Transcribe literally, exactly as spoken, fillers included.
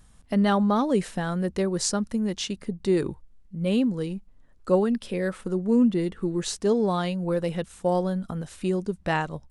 And now Molly found that there was something that she could do, namely, go and care for the wounded who were still lying where they had fallen on the field of battle.